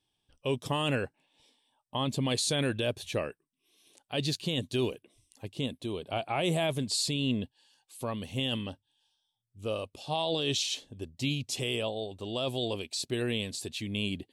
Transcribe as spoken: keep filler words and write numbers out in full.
O'Connor onto my center depth chart. I just can't do it. I can't do it. I, I haven't seen from him the polish, the detail, the level of experience that you need